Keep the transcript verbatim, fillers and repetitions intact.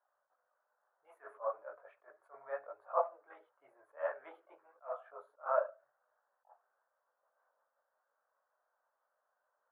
Diese Form der Unterstützung wird uns hoffentlich diesen sehr wichtigen Ausschuss erhalten.